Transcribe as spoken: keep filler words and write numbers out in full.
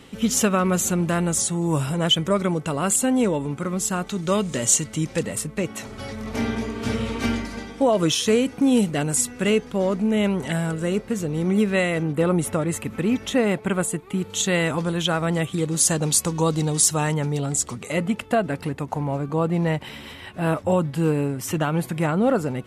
Kić sa vama sam danas u našem programu Talasanje u ovom prvom satu do deset i pedeset pet. U ovoj šetnji danas pre podne lepe, zanimljive, delom istorijske priče. Prva se tiče obeležavanja hiljadu sedamsto godina usvajanja Milanskog edikta, dakle tokom ove godine od sedamnaestog januara za nek